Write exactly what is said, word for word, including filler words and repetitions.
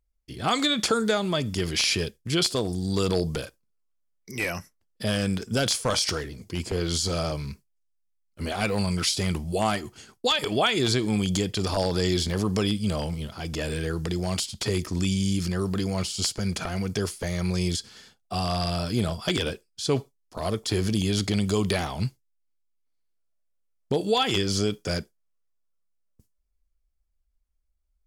I'm going to turn down my give a shit just a little bit. Yeah. And that's frustrating because, um, I mean, I don't understand why, why, why is it when we get to the holidays and everybody, you know, you know, I get it. Everybody wants to take leave and everybody wants to spend time with their families. Uh, you know, I get it. So productivity is going to go down. But why is it that